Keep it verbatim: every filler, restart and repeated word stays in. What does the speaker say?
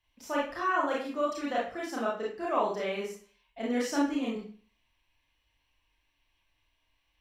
It's like, God, like you go through that prism of the good old days, and there's something in